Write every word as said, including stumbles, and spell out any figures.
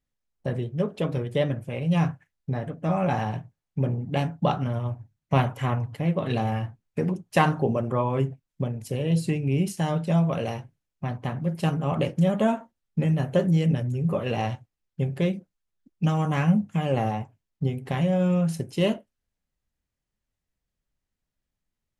Tại vì lúc trong thời gian mình vẽ nha, là lúc đó là mình đang bận ờ, hoàn thành cái gọi là cái bức tranh của mình rồi. Mình sẽ suy nghĩ sao cho gọi là hoàn thành bức tranh đó đẹp nhất đó. Nên là tất nhiên là những gọi là những cái no nắng hay là những cái uh, stress